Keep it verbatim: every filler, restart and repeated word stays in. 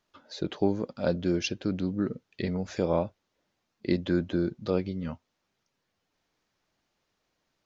se trouve à de Châteaudouble-et-Montferrat et de de Draguignan.